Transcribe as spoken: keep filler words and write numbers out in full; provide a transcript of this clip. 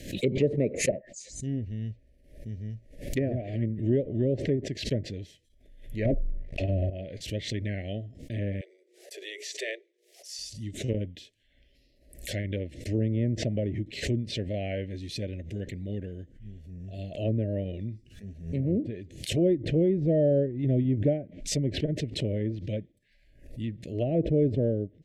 It just makes sense. Mm-hmm. Mm-hmm. Yeah. yeah, I mean, real real estate's expensive. Yep. Uh, especially now, and to the extent you could kind of bring in somebody who couldn't survive, as you said, in a brick and mortar mm-hmm. uh, on their own. Mm-hmm. Mm-hmm. Toy toys are, you know, you've got some expensive toys, but you, a lot of toys are